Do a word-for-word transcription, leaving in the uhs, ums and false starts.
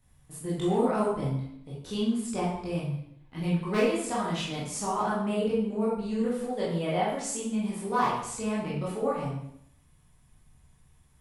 As the door opened, the king stepped in, and in great astonishment saw a maiden more beautiful than he had ever seen in his life standing before him.